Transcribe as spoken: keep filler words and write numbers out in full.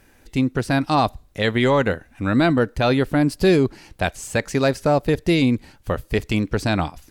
fifteen percent off every order. And remember, tell your friends too, that's Sexy Lifestyle fifteen for fifteen percent off.